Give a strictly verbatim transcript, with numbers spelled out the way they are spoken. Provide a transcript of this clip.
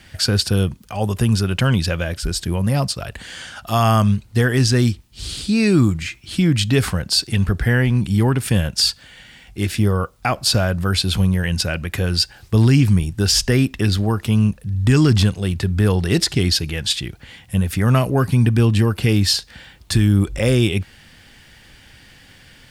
access to all the things that attorneys have access to on the outside. Um, there is a huge, huge difference in preparing your defense if you're outside versus when you're inside, because believe me, the state is working diligently to build its case against you. And if you're not working to build your case to A,